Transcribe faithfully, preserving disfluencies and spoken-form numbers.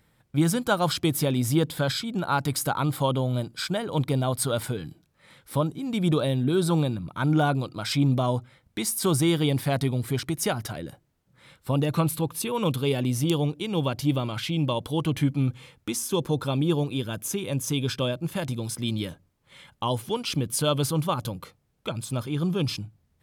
Wir sind darauf spezialisiert, verschiedenartigste Anforderungen schnell und genau zu erfüllen. Von individuellen Lösungen im Anlagen- und Maschinenbau bis zur Serienfertigung für Spezialteile. Von der Konstruktion und Realisierung innovativer Maschinenbau-Prototypen bis zur Programmierung ihrer C N C-gesteuerten Fertigungslinie. Auf Wunsch mit Service und Wartung, ganz nach Ihren Wünschen.